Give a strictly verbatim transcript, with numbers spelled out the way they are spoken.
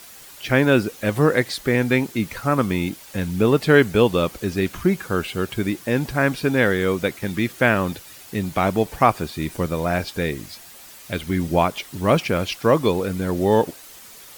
China's ever-expanding economy and military buildup is a precursor to the end-time scenario that can be found in Bible prophecy for the last days. As we watch Russia struggle in their war